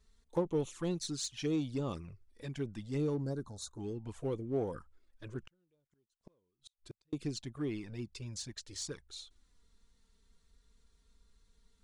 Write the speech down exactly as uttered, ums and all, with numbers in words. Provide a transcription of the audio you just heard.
Corporal Francis J. Young entered the Yale Medical School before the war and returned after its close to take his degree in eighteen sixty-six.